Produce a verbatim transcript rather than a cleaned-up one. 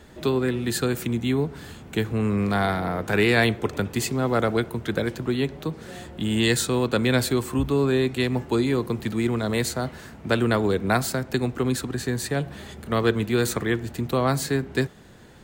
Del liceo definitivo, que es una tarea importantísima para poder concretar este proyecto, y eso también ha sido fruto de que hemos podido constituir una mesa, darle una gobernanza a este compromiso presidencial que nos ha permitido desarrollar distintos avances de